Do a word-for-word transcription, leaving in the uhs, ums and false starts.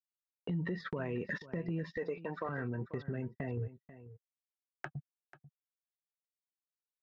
In this way, a steady acidic environment is maintained.